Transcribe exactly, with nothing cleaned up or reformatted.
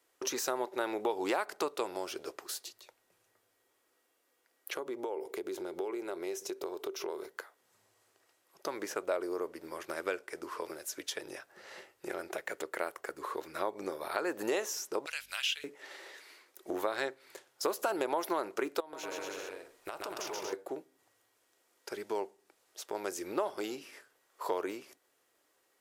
či samotnému Bohu. Jak toto môže dopustiť? Čo by bolo, keby sme boli na mieste tohoto človeka? O tom by sa dali urobiť možno aj veľké duchovné cvičenia. Nielen takáto krátka duchovná obnova. Ale dnes, dobre, v našej úvahe, zostaňme možno len pri tom, že na tom človeku, ktorý bol spomedzi mnohých chorých,